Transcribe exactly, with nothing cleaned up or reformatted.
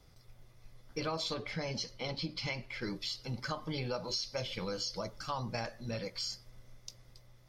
It also trains anti-tank troops and company-level specialists like combat medics.